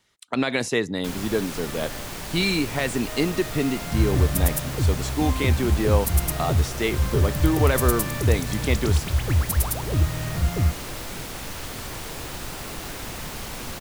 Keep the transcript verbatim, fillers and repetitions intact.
I'm not going to say his name because he doesn't deserve that. He has an independent deal with Nike. So the school can't do a deal, uh, the state, like through whatever things. You can't do a...